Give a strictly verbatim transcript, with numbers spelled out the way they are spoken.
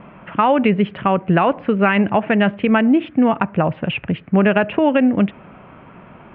Frau, die sich traut, laut zu sein, auch wenn das Thema nicht nur Applaus verspricht. Moderatorin und